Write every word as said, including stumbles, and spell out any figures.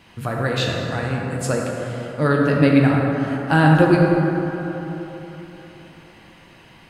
vibration, right? It's like, or that maybe not. Um, but we